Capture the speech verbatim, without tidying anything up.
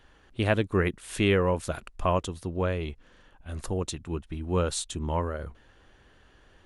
He had a great fear of that part of the way, and thought it would be worse tomorrow.